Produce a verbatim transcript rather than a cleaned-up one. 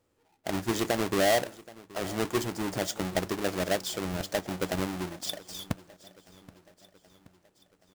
En física nuclear, els nuclis utilitzats com partícules de raig solen estar completament ionizats.